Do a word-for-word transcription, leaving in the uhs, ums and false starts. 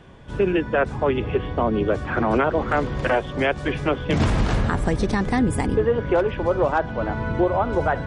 لذت‌های حسانی و تنانه رو هم به رسمیت بشناسیم. حرفایی که کمتر میزنیم. بذارید خیال شما راحت کنم. قرآن مقدس